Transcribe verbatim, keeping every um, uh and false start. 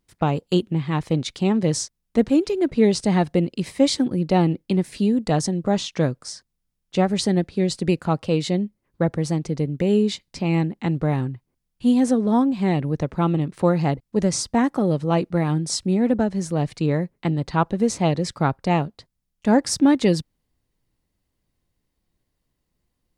by eight and a half inch canvas, the painting appears to have been efficiently done in a few dozen brushstrokes. Jefferson appears to be Caucasian, represented in beige, tan, and brown. He has a long head with a prominent forehead, with a spackle of light brown smeared above his left ear, and the top of his head is cropped out. Dark smudges